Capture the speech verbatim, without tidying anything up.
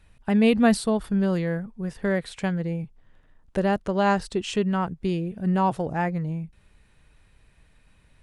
I made my soul familiar with her extremity, that at the last it should not be a novel agony.